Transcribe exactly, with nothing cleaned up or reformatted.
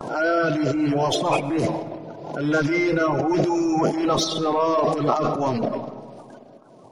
آله وصحبه الذين هدوا إلى الصراط الأقوم.